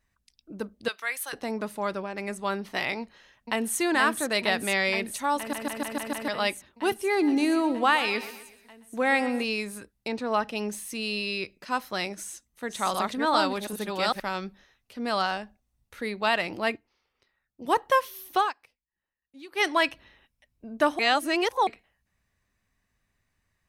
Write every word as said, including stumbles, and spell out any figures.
the the bracelet thing before the wedding is one thing. And soon and, after they get and, married, and, Charles and, and, and, and, and, like, and, with your and, new and, wife and, wearing these interlocking C cufflinks for Charles and Camilla, which was a gift from Camilla pre-wedding. Like, what the fuck? You can, like, the whole thing is like,